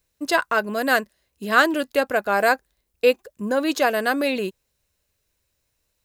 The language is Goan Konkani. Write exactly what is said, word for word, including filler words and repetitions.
च्या आगमनान ह्या नृत्य प्रकाराक एक नवी चालना मेळ्ळी.